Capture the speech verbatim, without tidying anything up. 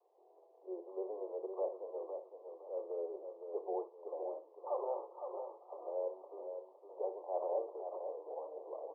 is living in the depression of a divorced man, a man who doesn't have an anchor anymore in his life.